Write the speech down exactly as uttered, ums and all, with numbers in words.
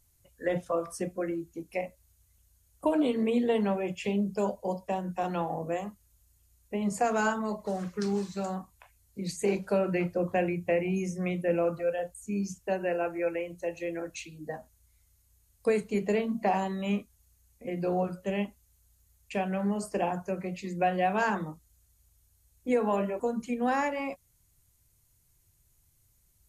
le forze politiche. Con il millenovecentottantanove pensavamo concluso il secolo dei totalitarismi, dell'odio razzista, della violenza genocida. Questi trent'anni ed oltre ci hanno mostrato che ci sbagliavamo. Io voglio continuare